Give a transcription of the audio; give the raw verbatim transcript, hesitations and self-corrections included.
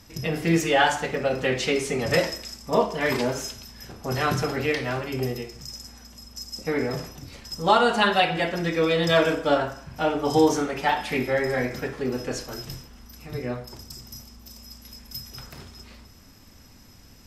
enthusiastic about their chasing of it. Oh, there he goes. Well, now it's over here. Now what are you going to do? Here we go. A lot of the times I can get them to go in and out of the out of the holes in the cat tree very, very quickly with this one. Here we go.